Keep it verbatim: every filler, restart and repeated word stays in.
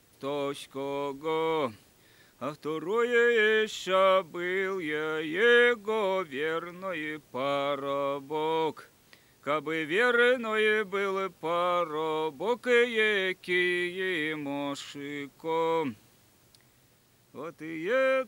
Тоського. А второе еще был я его верный парабок. Кабы верный был парабок, який мошико. Вот и